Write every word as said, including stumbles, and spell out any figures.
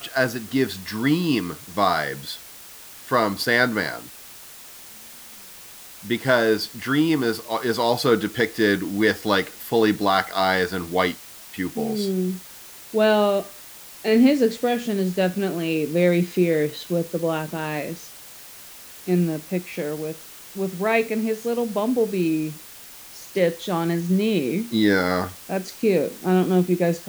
as it gives Dream vibes from Sandman. Because Dream is is also depicted with, like, fully black eyes and white pupils. Mm. Well, and his expression is definitely very fierce with the black eyes in the picture with, with Reich and his little bumblebee stitch on his knee. Yeah. That's cute. I don't know if you guys